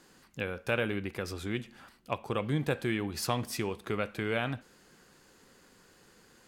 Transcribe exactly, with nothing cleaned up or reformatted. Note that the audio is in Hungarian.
terelődik ez az ügy, akkor a büntetőjogi szankciót követően